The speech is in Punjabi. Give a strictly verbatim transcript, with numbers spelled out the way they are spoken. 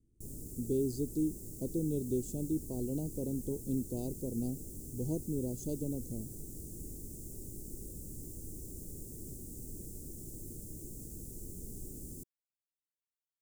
ਬੇਇੱਜ਼ਤੀ ਅਤੇ ਨਿਰਦੇਸ਼ਾਂ ਦੀ ਪਾਲਣਾ ਕਰਨ ਤੋਂ ਇਨਕਾਰ ਕਰਨਾ ਬਹੁਤ ਨਿਰਾਸ਼ਾਜਨਕ ਹੈ।